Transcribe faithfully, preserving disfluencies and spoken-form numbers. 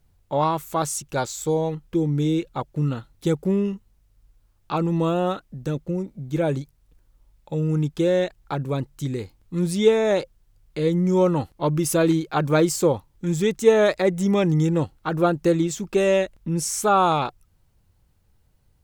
Ɔafa sika sɔ́ɔ́ŋ tome akuna. Kɛɛkun anuma dankun girali ɔŋunikɛ aduan tilɛ. Nzuɛ ɛnyuɔnɔ ɔbisali aduan isɔ. Nzuetiɛ ɛdimɔ niŋenɔ aduan tɛli isukɛ nsaa